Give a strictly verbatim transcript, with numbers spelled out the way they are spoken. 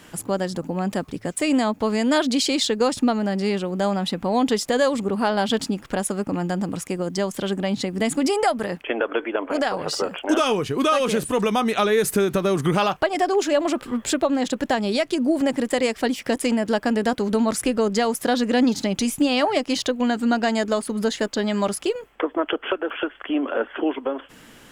składać dokumenty aplikacyjne, opowie nasz dzisiejszy gość. Mamy nadzieję, że udało nam się połączyć. Tadeusz Gruchalla, rzecznik prasowy komendanta Morskiego Oddziału Straży Granicznej w Gdańsku. Dzień dobry. Dzień dobry, witam Państwa. Udało się. Udało się, udało tak się jest. z problemami, ale jest Tadeusz Gruchalla. Panie Tadeuszu, ja może przypomnę jeszcze pytanie. Jakie główne kryteria kwalifikacyjne dla kandydatów do Morskiego Oddziału Straży Granicznej? Czy istnieją jakieś szczególne wymagania dla osób z doświadczeniem morskim? To znaczy przede wszystkim służbę